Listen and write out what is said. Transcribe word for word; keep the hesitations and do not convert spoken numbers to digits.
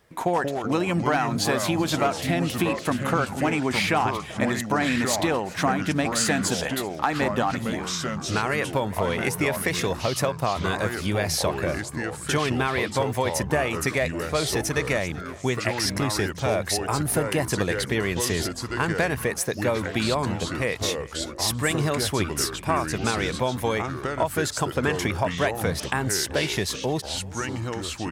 Court, William Brown says he was about ten feet from Kirk when he was shot, and his brain is still trying to make sense of it. I'm Ed Donahue. Marriott Bonvoy is the official hotel partner of U S Soccer. Join Marriott Bonvoy today to get closer to the game with exclusive perks, unforgettable experiences, and benefits that go beyond the pitch. Spring Hill Suites, part of Marriott Bonvoy, offers complimentary hot breakfast and spacious all. Spring Hill Suites.